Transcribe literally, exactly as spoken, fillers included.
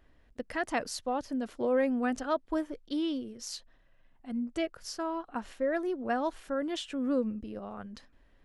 The cutout spot in the flooring went up with ease, and Dick saw a fairly well-furnished room beyond.